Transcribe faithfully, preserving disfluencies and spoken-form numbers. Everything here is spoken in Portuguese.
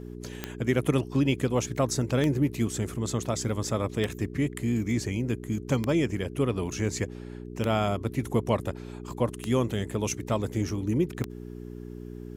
A diretora de clínica do Hospital de Santarém demitiu-se. A informação está a ser avançada pela R T P, que diz ainda que também a diretora da urgência terá batido com a porta. Recordo que ontem aquele hospital atingiu o limite que